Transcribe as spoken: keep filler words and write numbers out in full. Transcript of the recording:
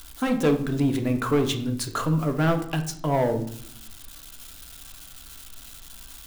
I don't believe in encouraging them to come around at all.